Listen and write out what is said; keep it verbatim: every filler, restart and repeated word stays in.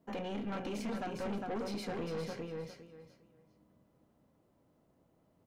tenir notícies d'Antoni Puig i Sorribes.